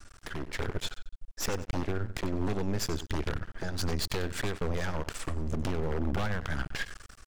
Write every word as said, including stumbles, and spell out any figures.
creatures," said Peter to little Missus Peter as they stared fearfully out from the dear old briar patch.